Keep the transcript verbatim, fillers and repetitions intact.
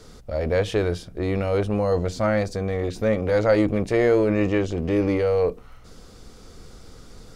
Like, that shit is, you know, it's more of a science than niggas think. That's how you can tell when it's just a dealio.